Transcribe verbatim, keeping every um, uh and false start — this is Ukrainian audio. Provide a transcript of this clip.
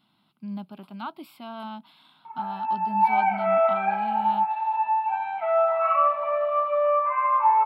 не перетинатися один з одним, але